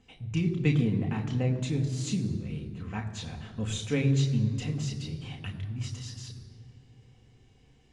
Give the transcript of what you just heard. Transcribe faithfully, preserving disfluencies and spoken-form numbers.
did begin at length to assume a character of strange intensity and mysticism.